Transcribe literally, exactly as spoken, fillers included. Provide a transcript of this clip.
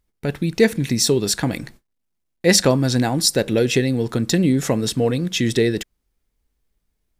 but we definitely saw this coming. Eskom has announced that load shedding will continue from this morning, Tuesday the